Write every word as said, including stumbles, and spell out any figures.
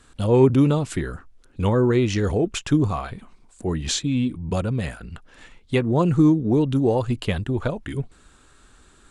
No, do not fear, nor raise your hopes too high, for you see but a man, yet one who will do all he can to help you.